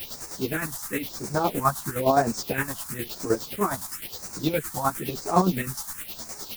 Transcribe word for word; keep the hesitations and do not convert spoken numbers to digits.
The United States did not want to rely on Spanish mints for its crime. The U S wanted its own mints